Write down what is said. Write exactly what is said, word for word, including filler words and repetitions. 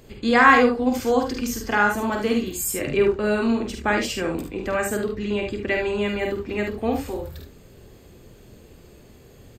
E ah, o conforto que isso traz é uma delícia. Eu amo de paixão. Então essa duplinha aqui pra mim é a minha duplinha do conforto.